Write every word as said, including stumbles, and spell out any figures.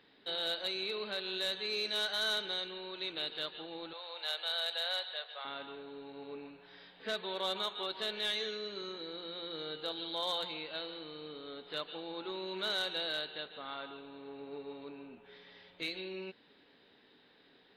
أيها الذين آمنوا لم تقولون ما لا تفعلون كبر مقتا عند الله أن تقولوا ما لا تفعلون إن